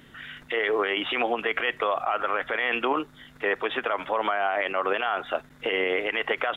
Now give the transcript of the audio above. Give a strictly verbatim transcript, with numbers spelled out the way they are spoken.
Eh, hicimos un decreto ad referéndum que después se transforma en ordenanza. Eh, en este caso